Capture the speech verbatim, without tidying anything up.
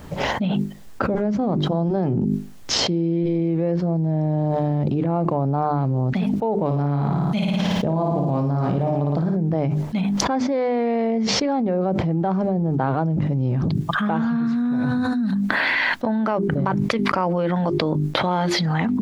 네. 그래서 저는 집에서는 일하거나 뭐 책 네. 보거나 네. 영화 보거나 이런 것도 하는데 네. 사실 시간 여유가 된다 하면은 나가는 편이에요. 아, 나가고 싶어요. 뭔가 네. 맛집 가고 이런 것도 좋아하시나요?